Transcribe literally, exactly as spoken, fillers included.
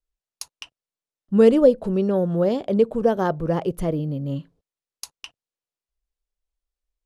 Mweri wa ikumi na ũmwe nĩ kuraga mbura ĩtarĩ nene.